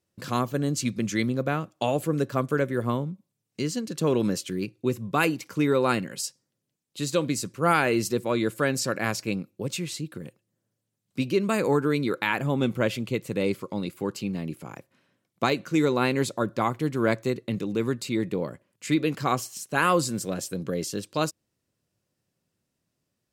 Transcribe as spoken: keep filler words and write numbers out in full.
confidence you've been dreaming about, all from the comfort of your home, isn't a total mystery with Byte clear aligners. Just don't be surprised if all your friends start asking, what's your secret? Begin by ordering your at-home impression kit today for only fourteen ninety-five dollars. Byte clear aligners are doctor-directed and delivered to your door. Treatment costs thousands less than braces, plus